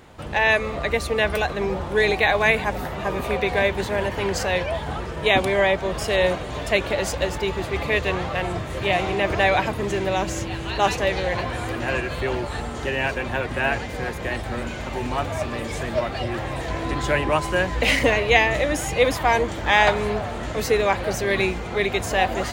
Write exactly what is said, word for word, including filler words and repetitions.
Um, I guess we never let them really get away, have have a few big overs or anything. So, yeah, we were able to take it as, as deep as we could, and, and yeah, you never know what happens in the last last over. Really. And how did it feel getting out there and have it back? First game for a couple of months, and then it seemed like you didn't show any rust there. Yeah, it was it was fun. Um, obviously, the Wacker is a really really good surface.